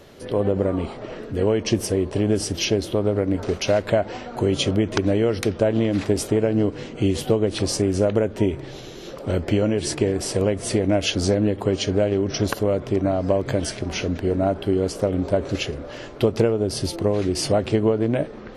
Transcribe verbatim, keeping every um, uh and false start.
sto odabranih devojčica i trideset šest odabranih dečaka koji će biti na još detaljnijem testiranju i iz toga će se izabrati pionirske selekcije naše zemlje koje će dalje učestvovati na Balkanskom šampionatu i ostalim takmičenjima. To treba da se sprovodi svake godine.